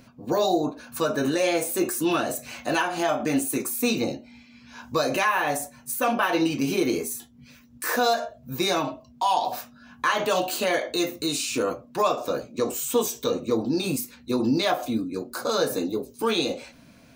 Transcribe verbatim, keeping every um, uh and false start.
road for the last six months, and I have been succeeding. But guys, somebody need to hear this. Cut them off. I don't care if it's your brother, your sister, your niece, your nephew, your cousin, your friend.